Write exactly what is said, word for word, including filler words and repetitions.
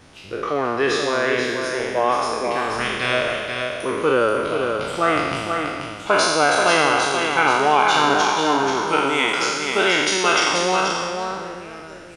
the corner this way, so this little box that we kind of rigged up. We put a, put a flame, flame, plexiglass plate on it so we kind of watch how much corn we were putting in. Put in too much corn,